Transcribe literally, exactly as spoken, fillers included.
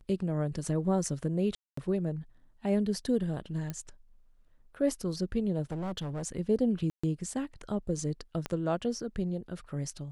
Ignorant as I was of the nature of women, I understood her at last. Cristel's opinion of the lodger was evidently the exact opposite of the lodger's opinion of Cristel.